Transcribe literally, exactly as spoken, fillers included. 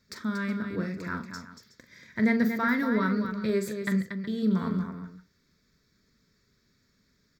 time workout. And then the final one is an E M O M.